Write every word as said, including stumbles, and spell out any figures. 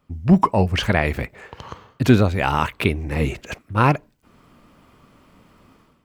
boek over schrijven. En toen dacht ik, ja, kind, nee. Maar